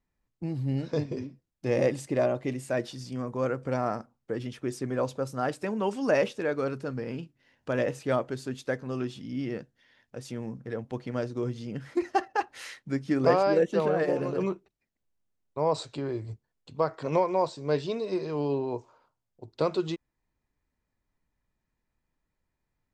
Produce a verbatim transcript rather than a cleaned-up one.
Uhum, uhum. É, eles criaram aquele sitezinho agora pra, pra gente conhecer melhor os personagens. Tem um novo Lester agora também. Parece que é uma pessoa de tecnologia. Assim, um- ele é um pouquinho mais gordinho do que o Lester. O Ah, Lester então, já eu não, era, eu né? não- nossa, que, que bacana. No- Nossa, imagine o, o tanto de